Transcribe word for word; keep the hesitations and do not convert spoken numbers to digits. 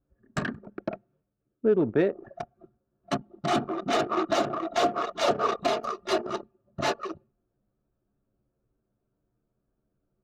Little bit.